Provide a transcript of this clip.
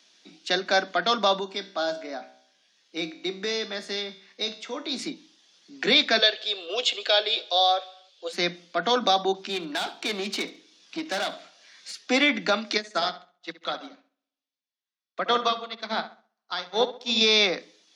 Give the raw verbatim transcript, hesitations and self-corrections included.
चलकर पटोल बाबू के पास गया। एक डिब्बे में से एक छोटी सी ग्रे कलर की मूंछ निकाली और उसे पटोल बाबू की नाक के नीचे की तरफ स्पिरिट गम के साथ चिपका दिया। पटोल बाबू ने कहा, आई होप कि ये